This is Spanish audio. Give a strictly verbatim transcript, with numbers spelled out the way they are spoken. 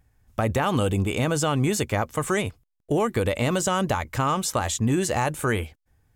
by downloading the Amazon Music app for free or go to amazon.com slash news ad free.